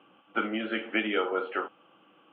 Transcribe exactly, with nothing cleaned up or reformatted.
The music video was directed